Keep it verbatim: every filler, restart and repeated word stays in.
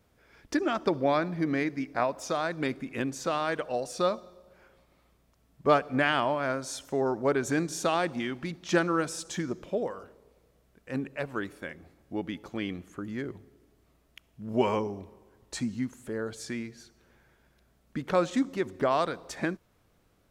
Did not the one who made the outside make the inside also? But now, as for what is inside you, be generous to the poor, and everything will be clean for you. Woe to you, Pharisees, because you give God a tenth